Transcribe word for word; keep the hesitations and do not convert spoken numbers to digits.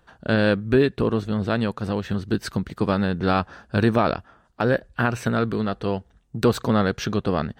by to rozwiązanie okazało się zbyt skomplikowane dla rywala. Ale Arsenal był na to doskonale przygotowany.